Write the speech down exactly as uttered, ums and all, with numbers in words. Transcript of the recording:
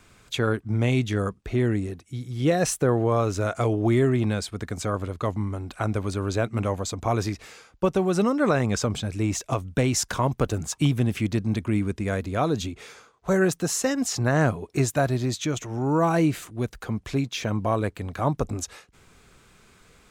major period, yes, there was a, a weariness with the Conservative government and there was a resentment over some policies, but there was an underlying assumption, at least, of base competence, even if you didn't agree with the ideology. Whereas the sense now is that it is just rife with complete shambolic incompetence.